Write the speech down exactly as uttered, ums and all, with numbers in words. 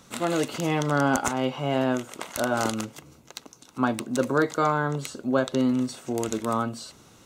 In front of the camera, I have um, my the brick arms weapons for the grunts.